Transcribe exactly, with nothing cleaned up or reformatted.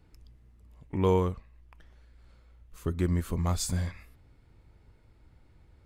Lord, forgive me for my sin.